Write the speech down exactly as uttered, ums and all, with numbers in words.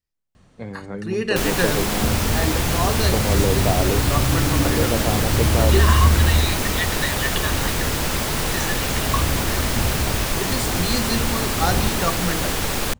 Eh, hai Create a molto written piacere, ma and call the sono lontano. document from the Allora fa una database. Yeah, how can I get to the written and write it? Is there anything called that? It is E zero one R E document type.